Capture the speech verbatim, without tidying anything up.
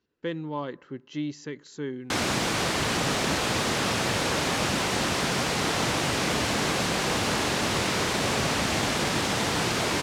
Ben White with G six soon.